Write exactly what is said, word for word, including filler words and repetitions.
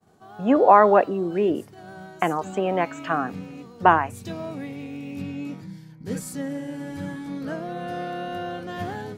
You are what you read, and I'll see you next time. Bye. Listen.